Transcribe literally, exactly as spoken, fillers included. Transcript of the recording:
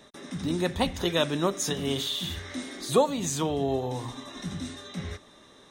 Den Gepäckträger benutze ich sowieso.